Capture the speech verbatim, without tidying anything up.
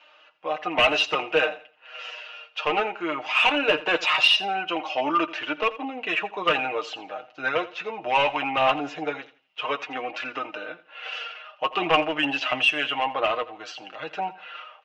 뭐 하여튼 많으시던데, 저는 그 화를 낼 때 자신을 좀 거울로 들여다보는 게 효과가 있는 것 같습니다. 내가 지금 뭐 하고 있나 하는 생각이 저 같은 경우는 들던데, 어떤 방법인지 잠시 후에 좀 한번 알아보겠습니다. 하여튼